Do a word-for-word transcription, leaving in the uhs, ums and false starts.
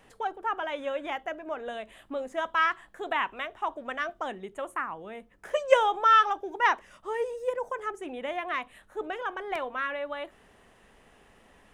ช่วยกูทำอะไรเยอะแยะเต็มไปหมดเลยมึงเชื่อปะคือแบบแม่งพอกูมานั่งเปิดลิสต์เจ้าสาวเว้ยคือเยอะมากแล้วกูก็แบบเฮ้ยทุกคนทำสิ่งนี้ได้ยังไงคือแม่งแล้วมันเร็วมากเลยเว้ย